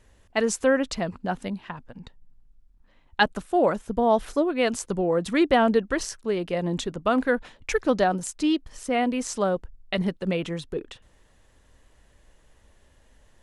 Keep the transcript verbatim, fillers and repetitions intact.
At his third attempt, nothing happened. At the fourth, the ball flew against the boards, rebounded briskly again into the bunker, trickled down the steep, sandy slope, and hit the Major's boot.